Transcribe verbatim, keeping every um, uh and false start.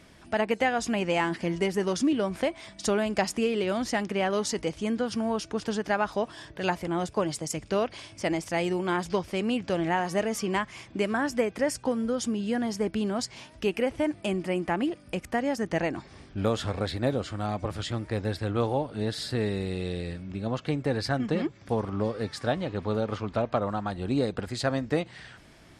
Para que te hagas una idea, Ángel, desde dos mil once, solo en Castilla y León se han creado setecientos nuevos puestos de trabajo relacionados con este sector. Se han extraído unas doce mil toneladas de resina de más de tres coma dos millones de pinos que crecen en treinta mil hectáreas de terreno. Los resineros, una profesión que desde luego es, eh, digamos que interesante, uh-huh, por lo extraña que puede resultar para una mayoría, y precisamente